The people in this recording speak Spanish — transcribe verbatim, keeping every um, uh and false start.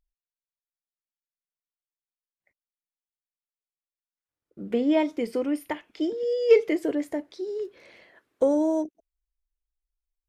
Vea, el tesoro está aquí, el tesoro está aquí. Oh,